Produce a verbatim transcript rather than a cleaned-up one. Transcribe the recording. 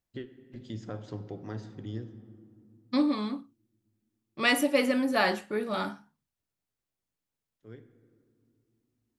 que, sabe, são um pouco mais frias. Uhum. Mas você fez amizade por lá? Oi?